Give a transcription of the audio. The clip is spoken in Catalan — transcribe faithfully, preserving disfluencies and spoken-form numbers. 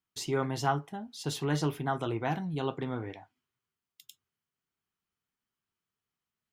La més alta s'assoleix al final de l'hivern i a la primavera.